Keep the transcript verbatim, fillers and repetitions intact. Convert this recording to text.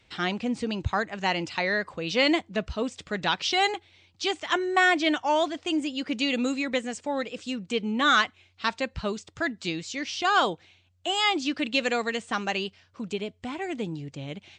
time-consuming part of that entire equation, the post-production. Just imagine all the things that you could do to move your business forward if you did not have to post-produce your show. And you could give it over to somebody who did it better than you did